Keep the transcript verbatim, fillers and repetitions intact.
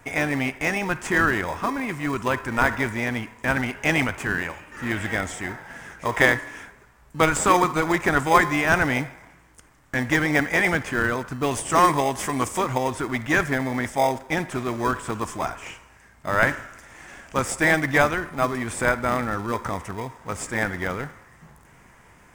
enemy any material. How many of you would like to not give the any, enemy any material to use against you? Okay, but it's so that we can avoid the enemy and giving him any material to build strongholds from the footholds that we give him when we fall into the works of the flesh. All right? Let's stand together. Now that you've sat down and are real comfortable, let's stand together.